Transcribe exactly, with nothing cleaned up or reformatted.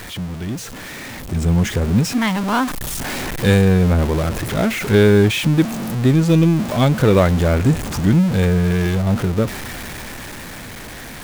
Şimdi buradayız. Deniz Hanım hoş geldiniz. Merhaba. Ee, merhabalar tekrar. Ee, şimdi Deniz Hanım Ankara'dan geldi bugün. Ee, Ankara'da